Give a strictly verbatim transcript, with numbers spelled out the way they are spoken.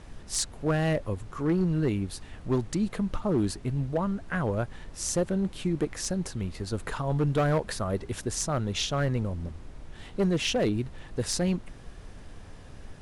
square of green leaves will decompose in one hour seven cubic centimeters of carbon dioxide if the sun is shining on them. In the shade, the same